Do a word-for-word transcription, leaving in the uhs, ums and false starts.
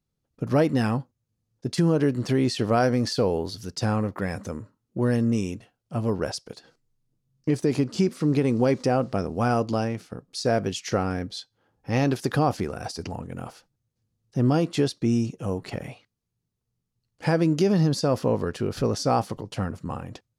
But right now, the two hundred three surviving souls of the town of Grantham were in need of a respite. If they could keep from getting wiped out by the wildlife or savage tribes, and if the coffee lasted long enough, they might just be okay. Having given himself over to a philosophical turn of mind,